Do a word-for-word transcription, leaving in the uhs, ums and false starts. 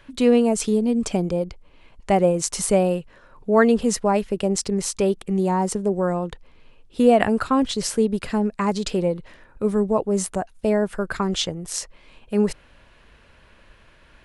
doing as he had intended, that is to say, warning his wife against a mistake in the eyes of the world, he had unconsciously become agitated over what was the affair of her conscience, and with